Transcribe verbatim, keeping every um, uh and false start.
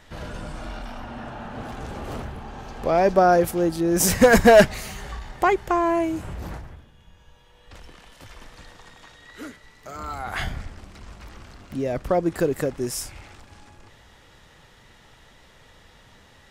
Bye bye, Fledges. Bye bye. Uh, yeah, I probably could have cut this.